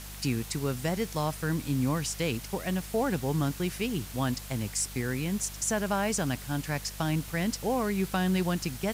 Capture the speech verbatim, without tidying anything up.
you to a vetted law firm in your state for an affordable monthly fee. Want an experienced set of eyes on a contract's fine print, or you finally want to get